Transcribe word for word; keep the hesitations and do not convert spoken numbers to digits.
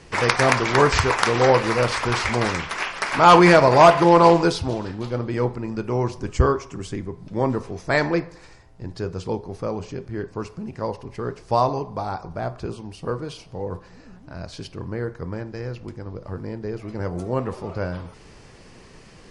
They come to worship the Lord with us this morning. My, we have a lot going on this morning. We're going to be opening the doors of the church to receive a wonderful family into this local fellowship here at First Pentecostal Church, followed by a baptism service for uh, Sister America Mendez. We're going to Hernandez. We're going to have a wonderful time.